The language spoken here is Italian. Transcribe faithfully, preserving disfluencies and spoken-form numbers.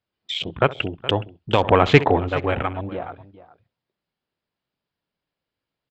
Soprattutto dopo la Seconda Guerra Mondiale.